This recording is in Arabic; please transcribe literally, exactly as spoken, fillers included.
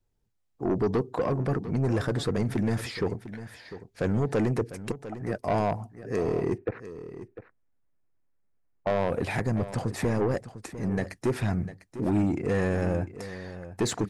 وبدقة أكبر من اللي خدوا سبعين في المية في الشغل. فالنقطة اللي أنت بتتكلم عليها آه آه، التف... آه الحاجة ما بتاخد فيها وقت إنك تفهم وتسكت